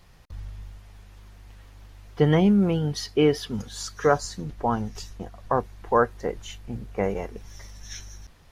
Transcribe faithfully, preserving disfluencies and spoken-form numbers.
The name means "isthmus", "crossing point", or "portage" in Gaelic.